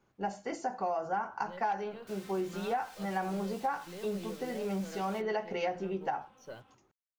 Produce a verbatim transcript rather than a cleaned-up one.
La stessa cosa accade in, in poesia, nella musica, in tutte le dimensioni della creatività.